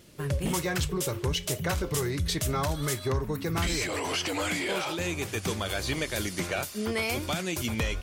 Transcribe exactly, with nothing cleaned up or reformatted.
Είμαι ο Γιάννης Πλούταρχος και κάθε πρωί ξυπνάω με Γιώργο και Μαρία. Γιώργος και Μαρία. Πώς λέγεται το μαγαζί με καλλιτικά? Ναι. Που πάνε γυναίκες